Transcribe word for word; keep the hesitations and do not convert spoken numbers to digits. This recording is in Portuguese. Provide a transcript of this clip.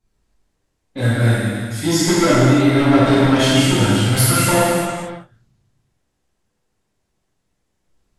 É, é, física para mim é a matéria mais frustrante, mas faz parte.